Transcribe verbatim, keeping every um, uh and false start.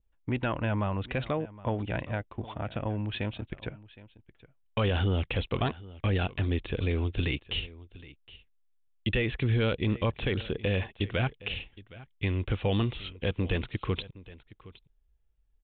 Mit navn er Magnus Kaslov, og jeg er kurator og museumsinspektør. Og jeg hedder Kasper Wang, og jeg er med til at lave The Lake. I dag skal vi høre en optagelse af et værk, en performance af den danske kunst.